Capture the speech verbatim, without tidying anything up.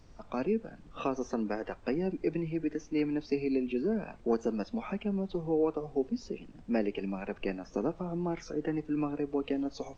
قريبا، خاصة بعد قيام ابنه بتسليم نفسه للجزاء وتمت محاكمته ووضعه في السجن. ملك المغرب كان استضاف عمار سعيداني في المغرب، وكانت صحف